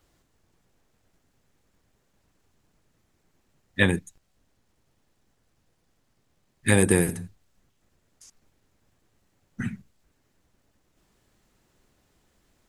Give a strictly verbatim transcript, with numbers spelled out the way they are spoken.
Evet. Evet, evet.